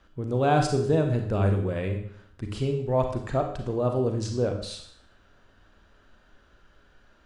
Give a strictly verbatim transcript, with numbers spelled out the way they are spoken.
When the last of them had died away, the king brought the cup to the level of his lips.